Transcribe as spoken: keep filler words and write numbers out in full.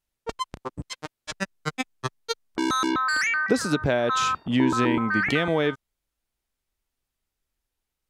This is a patch using the gamma wave